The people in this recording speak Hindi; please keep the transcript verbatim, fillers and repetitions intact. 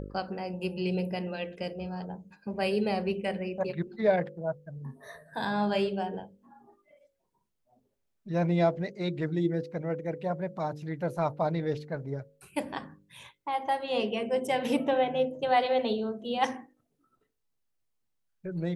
को अपना गिबली में कन्वर्ट करने वाला। वही मैं भी कर रही थी गिबली आर्ट की बात कर रहे हैं? हाँ वही वाला। यानी आपने एक गिबली इमेज कन्वर्ट करके आपने पांच लीटर साफ पानी वेस्ट कर दिया। ऐसा भी है क्या कुछ? अभी तो मैंने इसके बारे में नहीं वो किया। नहीं